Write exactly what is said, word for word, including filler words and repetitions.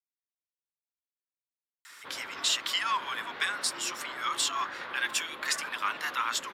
Kevin Shakir og Oliver Berntsen, Sofie Ørts og redaktør Christine Randa, der har stået